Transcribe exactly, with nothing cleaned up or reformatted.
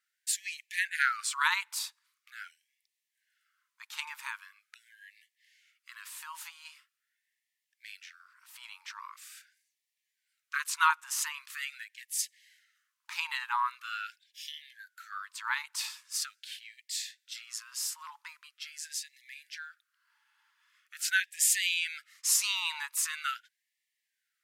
sweet penthouse, right? No. The King of Heaven, born in a filthy manger, a feeding trough. That's not the same thing that gets painted on the Hallmark cards, right? So cute, Jesus, little baby Jesus in the manger. It's not the same scene that's in the